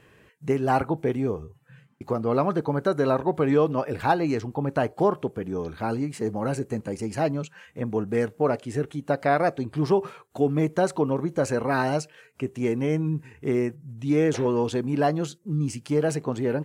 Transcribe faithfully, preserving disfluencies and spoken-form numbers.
de largo periodo. Y cuando hablamos de cometas de largo periodo, no, el Halley es un cometa de corto periodo. El Halley se demora setenta y seis años en volver por aquí cerquita cada rato. Incluso cometas con órbitas cerradas que tienen eh, diez o doce mil años ni siquiera se consideran